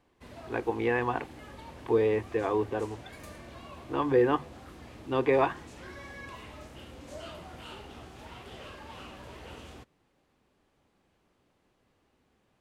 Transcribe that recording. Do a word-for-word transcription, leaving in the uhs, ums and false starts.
la comida de mar, pues te va a gustar mucho. No, hombre, no, no que va.